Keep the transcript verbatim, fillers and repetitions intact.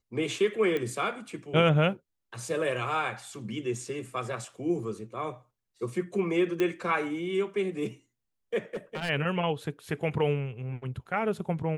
mexer com ele, sabe? Tipo, uhum. acelerar, subir, descer, fazer as curvas e tal. Eu fico com medo dele cair e eu perder. Ah, é normal. Você, você comprou um, um muito caro ou você comprou